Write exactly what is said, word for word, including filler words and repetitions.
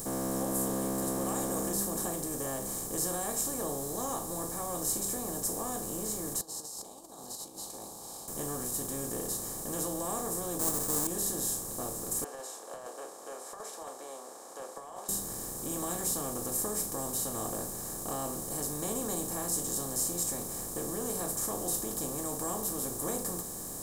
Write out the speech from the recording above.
hopefully, because what I notice when I do that is that I actually get a lot more power on the C string, and it's a lot easier to sustain on the C string in order to do this. And there's a lot of really wonderful uses uh, for this. Uh, the, the first one being the Brahms E minor sonata, the first Brahms sonata, um, has many, many passages on the C string that really have trouble speaking. You know, Brahms was a great composer.